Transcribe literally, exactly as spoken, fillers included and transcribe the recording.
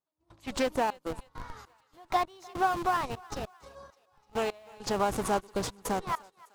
ce-ți-a adus? Jucării și bomboane, ce? Vrei ceva să-ți aducă și nu ți-a adus?